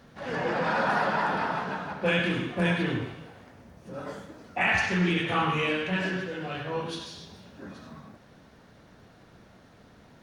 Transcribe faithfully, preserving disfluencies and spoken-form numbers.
Thank you, thank you for asking me to come here. Thank you for my hosts.